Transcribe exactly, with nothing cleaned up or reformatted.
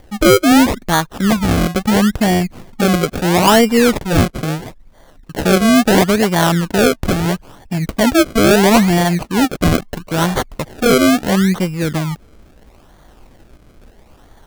bit more staff in the hand began playing one of its liveliest races. The children gathered around the great pool, and twenty-four little hands reached out to grasp the floating ends of ribbon.